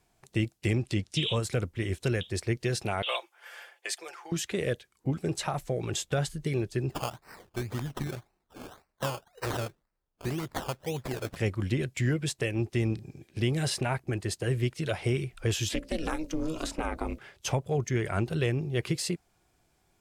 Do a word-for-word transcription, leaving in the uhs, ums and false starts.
Det er ikke dem, det er ikke de ådsler, der bliver efterladt. Det er slet ikke det, jeg snakker om. Det skal man huske, at ulven tager formen størstedelen af den vilde dyr. Eller det regulerer dyrebestanden. Det er en længere snak, men det er stadig vigtigt at have. Og jeg synes ikke, det er langt ude at snakke om toprovdyr i andre lande. Jeg kan ikke se